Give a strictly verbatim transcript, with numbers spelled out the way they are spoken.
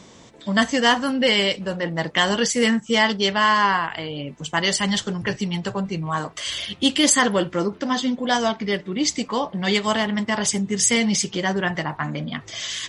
una ciudad donde, donde el mercado residencial lleva eh, pues varios años con un crecimiento continuado y que, salvo el producto más vinculado al alquiler turístico, no llegó realmente a resentirse ni siquiera durante la pandemia.